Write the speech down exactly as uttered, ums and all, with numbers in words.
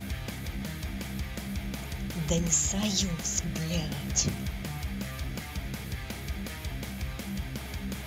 Да не союз, блядь.